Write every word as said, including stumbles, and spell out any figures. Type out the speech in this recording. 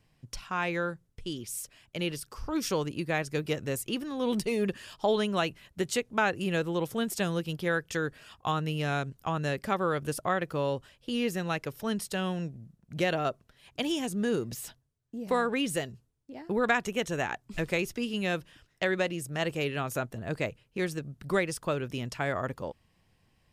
entire piece, and it is crucial that you guys go get this. Even the little dude holding like the chick by, you know, the little Flintstone looking character on the uh, on the cover of this article, he is in like a Flintstone get up, and he has moobs yeah. for a reason. Yeah, we're about to get to that. Okay, speaking of everybody's medicated on something. Okay, here's the greatest quote of the entire article.